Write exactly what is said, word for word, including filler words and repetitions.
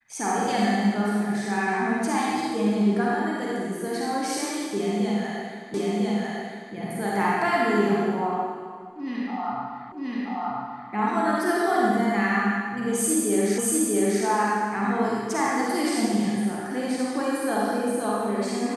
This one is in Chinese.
小一点的那个粉刷，然后蘸一点点，比刚刚那个底色稍微深一点点的、点点的颜色，打半个眼窝。嗯嗯。然后呢，最后你再拿那个细节细节刷，然后蘸那个最深的颜色，可以是灰色、黑色或者深。